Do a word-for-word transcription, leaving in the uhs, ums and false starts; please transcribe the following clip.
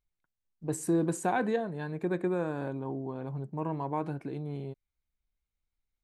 بس بس عادي يعني يعني كده كده، لو لو هنتمرن مع بعض هتلاقيني